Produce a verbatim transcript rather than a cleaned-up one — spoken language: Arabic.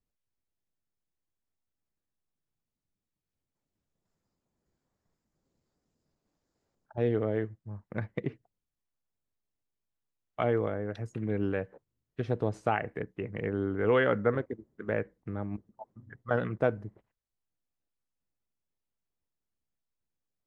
ايوه ايوه ايوه ايوه، بحس ان الشاشه اتوسعت، يعني الرؤيه قدامك بقت مم- امتدت.